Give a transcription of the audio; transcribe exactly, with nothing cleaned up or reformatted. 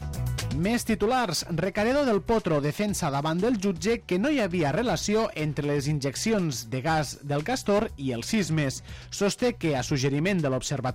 Més titulars. Recaredo del Potro defensa davant del jutge que no hi havia relació entre les injeccions de gas del Castor i els sismes. Sosté que, a suggeriment de l'Observatori